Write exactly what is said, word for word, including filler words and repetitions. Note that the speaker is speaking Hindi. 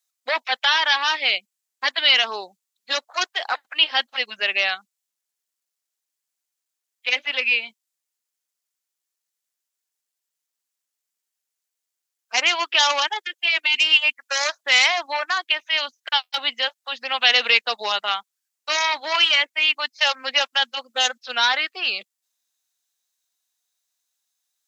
वो बता रहा है हद में रहो, जो खुद अपनी हद से गुजर गया। कैसी लगी? अरे वो क्या हुआ ना, जैसे मेरी एक दोस्त है, वो ना कैसे उसका अभी जस्ट कुछ दिनों पहले ब्रेकअप हुआ था, तो वो ही ऐसे ही कुछ मुझे अपना दुख दर्द सुना रही थी।